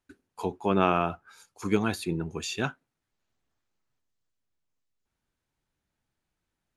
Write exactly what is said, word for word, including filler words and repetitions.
걷거나 구경할 수 있는 곳이야?